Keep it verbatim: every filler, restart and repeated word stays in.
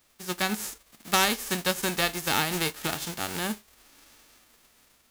die so ganz weich sind, das sind ja diese Einwegflaschen dann, ne?